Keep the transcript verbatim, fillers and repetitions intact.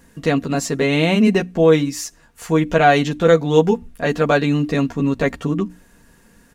um tempo na C B N, depois fui para a Editora Globo, aí trabalhei um tempo no Tech Tudo.